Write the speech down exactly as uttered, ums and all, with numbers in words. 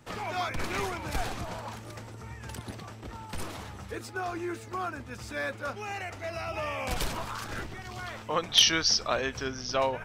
Stop doing that! It's no use running, DeSanta. Und tschüss, alte Sau.